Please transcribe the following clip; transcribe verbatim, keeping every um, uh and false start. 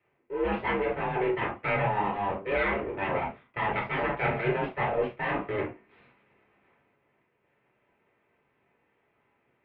No está muy favorita, pero bien, vamos, para pasarlo por lo menos te gusta.